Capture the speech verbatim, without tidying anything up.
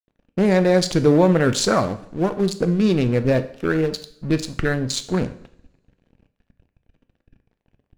And as to the woman herself, what was the meaning of that curious disappearing squint?